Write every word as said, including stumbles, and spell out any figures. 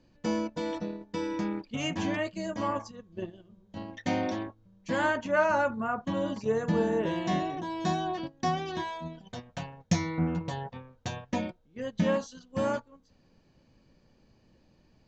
Keep drinking malted milk, try to drive my blues away. You're just as welcome